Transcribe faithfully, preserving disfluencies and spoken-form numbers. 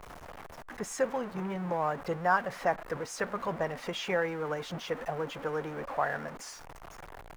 The civil union law did not affect the reciprocal beneficiary relationship eligibility requirements.